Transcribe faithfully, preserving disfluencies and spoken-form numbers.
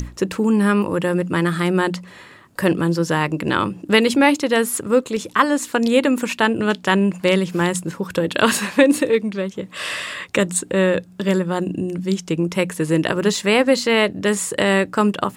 zu tun haben oder mit meiner Heimat, könnte man so sagen, genau. Wenn ich möchte, dass wirklich alles von jedem verstanden wird, dann wähle ich meistens Hochdeutsch aus, wenn es irgendwelche ganz äh, relevanten, wichtigen Texte sind. Aber das Schwäbische, das äh, kommt oft